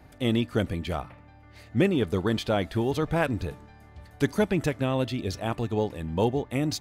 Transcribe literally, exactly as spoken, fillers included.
any crimping job. Many of the wrench die tools are patented. The crimping technology is applicable in mobile and